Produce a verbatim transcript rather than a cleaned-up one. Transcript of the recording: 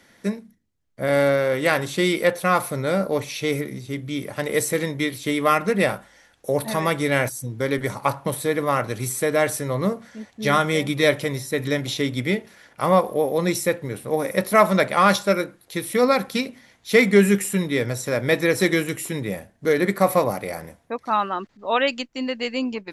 Ee, yani şeyi etrafını o şehir şey, bir hani eserin bir şeyi vardır ya, ortama Evet, girersin, böyle bir atmosferi vardır, hissedersin onu, camiye kesinlikle. giderken hissedilen bir şey gibi, ama o, onu hissetmiyorsun. O etrafındaki ağaçları kesiyorlar ki şey gözüksün diye, mesela medrese gözüksün diye, böyle bir kafa var yani. Çok anlamsız. Oraya gittiğinde dediğin gibi